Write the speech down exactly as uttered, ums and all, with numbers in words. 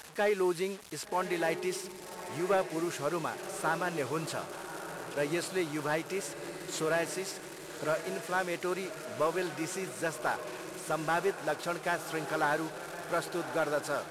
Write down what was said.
Ankylosing spondylitis युवा पुरुषहरूमा सामान्य हुन्छ र यसले युभाइटिस, सोरायसिस र इन्फ्लामेटोरी बाउल डिसिज जस्ता सम्भावित लक्षणका श्रृङ्खलाहरू प्रस्तुत गर्दछ।